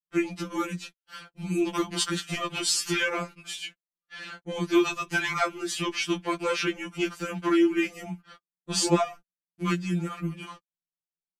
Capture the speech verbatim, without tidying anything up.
Принято говорить, ну, как бы сказать, к ним относятся с толерантностью. Вот, и вот эта толерантность общества по отношению к некоторым проявлениям зла в отдельных людях.